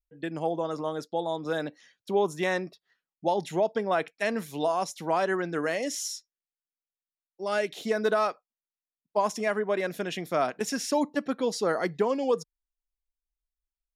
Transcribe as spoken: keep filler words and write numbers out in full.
didn't hold on as long as Polon's, and towards the end, while dropping like tenth last rider in the race, like he ended up passing everybody and finishing third. This is so typical, sir. I don't know what's